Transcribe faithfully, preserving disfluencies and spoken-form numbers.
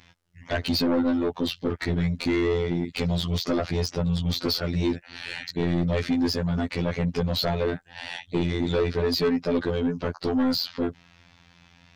Aquí se vuelven locos porque ven que, que nos gusta la fiesta, nos gusta salir, eh, no hay fin de semana que la gente no salga. Y la diferencia ahorita, lo que me impactó más fue